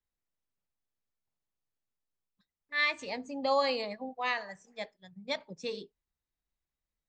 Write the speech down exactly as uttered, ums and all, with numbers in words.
Hai chị em sinh đôi, ngày hôm qua là sinh nhật lần thứ nhất của chị.